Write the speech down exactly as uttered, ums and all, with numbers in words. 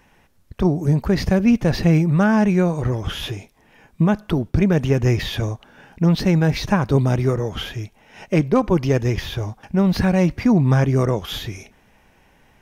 Tu in questa vita sei Mario Rossi, ma tu prima di adesso non sei mai stato Mario Rossi e dopo di adesso non sarai più Mario Rossi.